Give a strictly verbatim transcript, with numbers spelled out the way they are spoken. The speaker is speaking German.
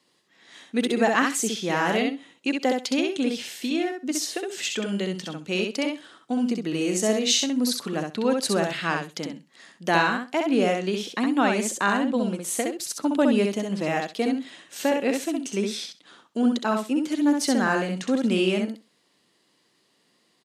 Mit über achtzig Jahren übt er täglich vier bis fünf Stunden Trompete, um die bläserische Muskulatur zu erhalten, da er jährlich ein neues Album mit selbst komponierten Werken veröffentlicht und auf internationalen Tourneen